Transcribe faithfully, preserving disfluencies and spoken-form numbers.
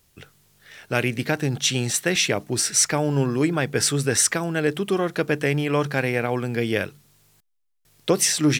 L-a ridicat în cinste și a pus scaunul lui mai pe sus de scaunele tuturor căpetenilor care erau lângă el. Toți slujitori